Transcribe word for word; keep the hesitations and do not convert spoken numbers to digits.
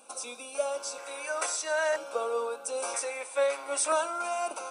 To the edge of the ocean, borrow a day till your fingers run red.